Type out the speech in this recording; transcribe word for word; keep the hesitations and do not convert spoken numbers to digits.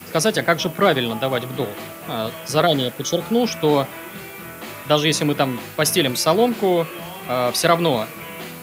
сказать, а как же правильно давать в долг? А, Заранее подчеркну, что даже если мы там постелим соломку, а, все равно